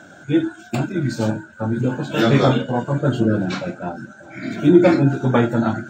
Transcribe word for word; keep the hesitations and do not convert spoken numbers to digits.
nanti bisa kami dapat sebagai kami propam kan sudah menyampaikan. Ini kan untuk kebaikan anak